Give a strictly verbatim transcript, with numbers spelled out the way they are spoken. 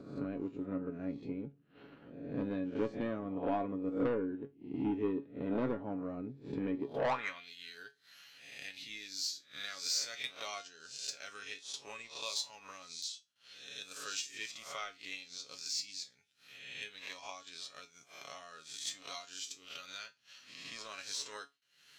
right, which was number nineteen. And then just now in the bottom of the third, he hit another home run to make it twenty on the year. And he is now the second Dodger to ever hit twenty plus home runs in the first fifty-five games of the season. Him and Gil Hodges are the, are the two Dodgers to have done that. He's on a historic